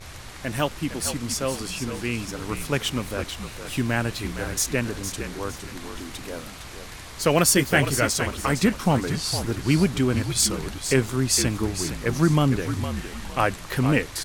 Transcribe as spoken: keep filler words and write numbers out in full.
and help people see themselves as human beings and a reflection of that humanity that extended into the work that we will do together. So I want to say thank you guys so much. I did promise that we would do an episode every single week. Every Monday, I'd commit